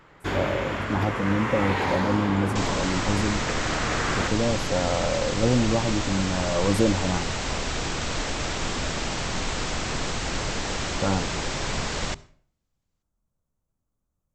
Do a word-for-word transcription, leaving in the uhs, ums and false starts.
في ناحية إن أنت تبقى دايمًا لازم تبقى ملتزم وكده، فلازم الواحد يكون وازنها يعني. فعلًا.